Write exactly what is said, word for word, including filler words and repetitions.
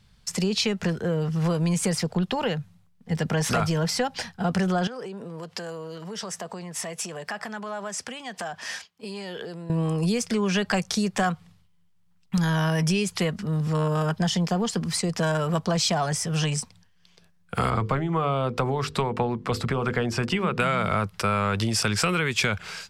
встрече в Министерстве культуры, это происходило, да. все, предложил, вот вышел с такой инициативой. Как она была воспринята? И есть ли уже какие-то действия в отношении того, чтобы все это воплощалось в жизнь? Помимо того, что поступила такая инициатива, да, от Дениса Александровича,